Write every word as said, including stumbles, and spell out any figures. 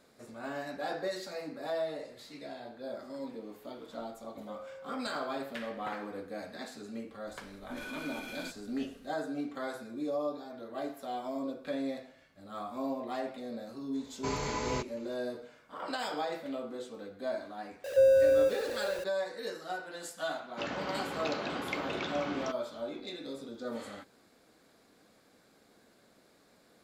Man, that bitch ain't bad. If she got a gut, I don't give a fuck what y'all talking about. I'm not wifing nobody with a gut. That's just me personally. Like, I'm not. That's just me. That's me personally. We all got the right to our own opinion and our own liking and who we choose to date and love. I'm not wifing no bitch with a gut. Like, if a bitch got a gut, it is up and it's stuck. Like, I'm not so. I'm sorry. You know me all, y'all. You need to go to the gym or something.